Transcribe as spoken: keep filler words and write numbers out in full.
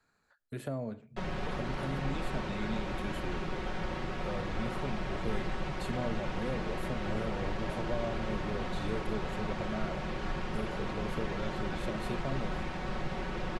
就像我很很明显的一个例子就是，呃，我们父母不会听到我没有我父母没有我我爸爸妈妈没有给我直接给我说过他卖了，没有口头说过，但是像西方的。